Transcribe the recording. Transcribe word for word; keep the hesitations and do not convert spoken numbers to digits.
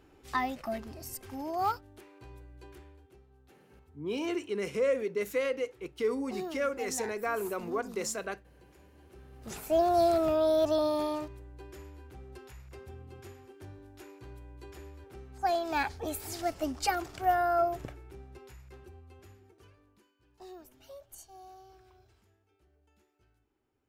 Are you going to school? Nyiri ina heewi defeede e kewuuji kewɗe e Sénégal ngam waɗde sadak. Singing, reading, playing at races with the jump rope. He was painting.